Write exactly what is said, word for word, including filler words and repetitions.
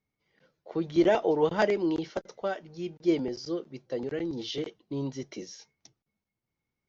kugira uruhare mu ifatwa ry ibyemezo bitanyuranyije n inzitizi